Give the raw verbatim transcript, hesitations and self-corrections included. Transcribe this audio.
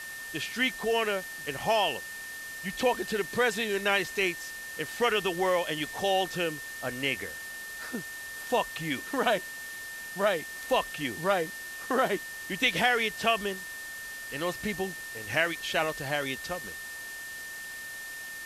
the street corner in Harlem. You talking to the President of the United States in front of the world, and you called him a nigger. Fuck you. Right, right. Fuck you. Right, right. You think Harriet Tubman and those people, and Harry, shout out to Harriet Tubman.